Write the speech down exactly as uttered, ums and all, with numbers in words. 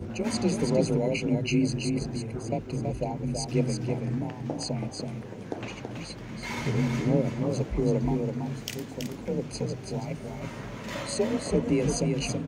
Just as the resurrection of Jesus could be accepted without misgiving among science and Christians, miracles appeared among the most frequent occurrences of life, so could the ascension